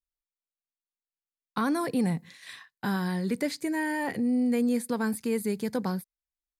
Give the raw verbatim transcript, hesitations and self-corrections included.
Ano i ne. Uh, litevština není slovanský jazyk, je to baltský.